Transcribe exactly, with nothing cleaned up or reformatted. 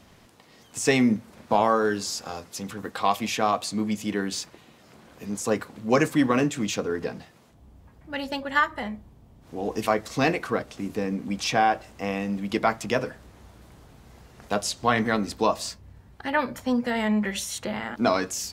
The same bars, uh, same favorite coffee shops, movie theaters. And it's like, what if we run into each other again? What do you think would happen? Well, if I plan it correctly, then we chat and we get back together. That's why I'm here on these bluffs. I don't think I understand. No, it's